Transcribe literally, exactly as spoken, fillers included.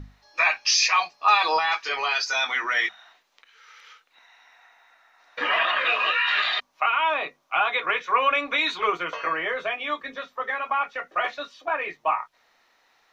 That chump. I laughed him last time we raided. Fine. I'll get rich ruining these losers' careers, and you can just forget about your precious sweaties box.